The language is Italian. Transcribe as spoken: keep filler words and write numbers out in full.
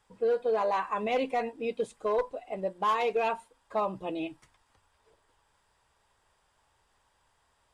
Fu prodotto dalla American Mutoscope and Biograph Company.